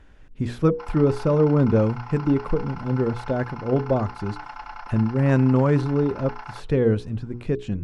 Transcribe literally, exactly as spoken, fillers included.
He slipped through a cellar window, hid the equipment under a stack of old boxes, and ran noisily up the stairs into the kitchen.